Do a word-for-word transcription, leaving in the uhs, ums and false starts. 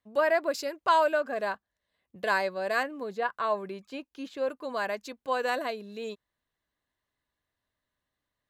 बरे भशेन पावलों घरा. ड्रायव्हरान म्हज्या आवडीचीं किशोर कुमाराचीं पदां लायिल्लीं.